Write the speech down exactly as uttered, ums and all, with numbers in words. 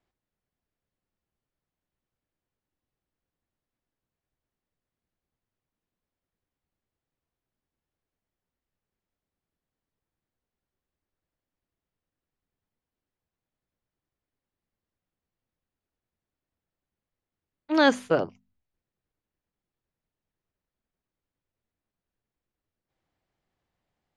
Nasıl?